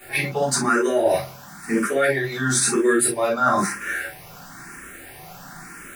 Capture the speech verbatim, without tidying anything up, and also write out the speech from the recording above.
people to my law. Incline your ears to the words of my mouth.